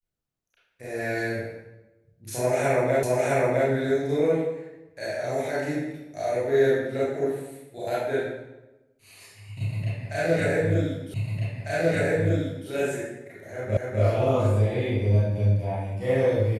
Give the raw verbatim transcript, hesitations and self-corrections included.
آه، بصراحة أربعمية مليون دولار. آه، أروح أجيب عربية بلاك وولف معدلة. أنا بحب ال... أنا بحب الكلاسيك، بحب بحب ده خلاص، ده ايه ده؟ انت انت يعني كده